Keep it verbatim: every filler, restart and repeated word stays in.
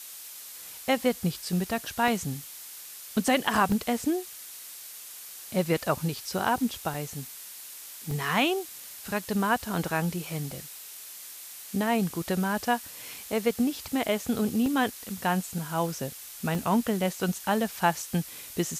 Er wird nicht zu Mittag speisen. Und sein Abendessen? Er wird auch nicht zu Abend speisen. Nein? fragte Martha und rang die Hände. Nein, gute Martha, er wird nicht mehr essen und niemand im ganzen Hause. Mein Onkel lässt uns alle fasten, bis es